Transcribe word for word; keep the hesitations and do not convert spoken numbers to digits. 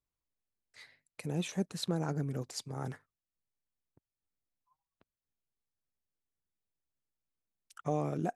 كان عايش في حتة اسمها العجمي لو تسمع عنها. اه لا،